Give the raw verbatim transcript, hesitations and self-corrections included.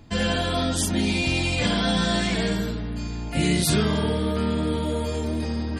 tells me I am his own.